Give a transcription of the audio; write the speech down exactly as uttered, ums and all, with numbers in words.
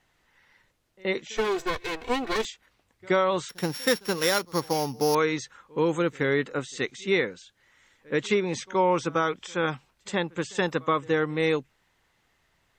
It shows that in English, girls consistently outperform boys over a period of six years, achieving scores about uh, ten percent above their male